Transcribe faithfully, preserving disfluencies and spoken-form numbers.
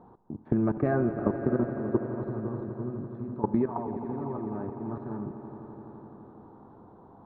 في المكان او كده مثلا يكون في طبيعه وكده، ولا يكون مثلا